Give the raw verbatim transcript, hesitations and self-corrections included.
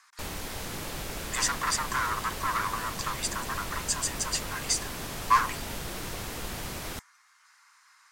Es el presentador del programa de entrevistas de la prensa sensacionalista, Mauri.